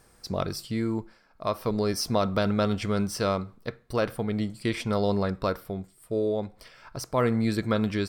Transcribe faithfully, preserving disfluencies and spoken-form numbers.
SmartSU, uh, formerly Smart Band Management, uh, a platform, an educational online platform for aspiring music managers